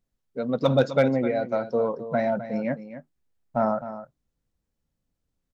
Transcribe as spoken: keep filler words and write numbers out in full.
मतलब मतलब बचपन में बचपन गया में था गया तो था तो इतना याद इतना नहीं याद है। नहीं है। हाँ। हाँ।